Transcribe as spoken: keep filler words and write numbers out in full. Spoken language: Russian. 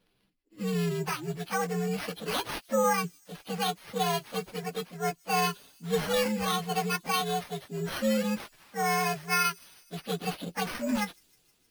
Да, не для кого, думаю, секрет, что, так сказать, все вот эти вот движения за равноправие сексуальных за, так сказать, раскрепощенных,